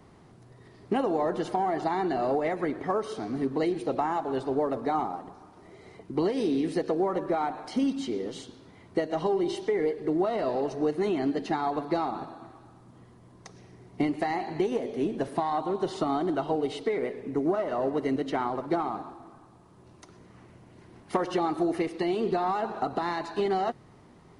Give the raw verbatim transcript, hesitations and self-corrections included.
In other words, as far as I know, every person who believes the Bible is the Word of God believes that the Word of God teaches that the Holy Spirit dwells within the child of God. In fact, deity, the Father, the Son, and the Holy Spirit dwell within the child of God. First John four fifteen, God abides in us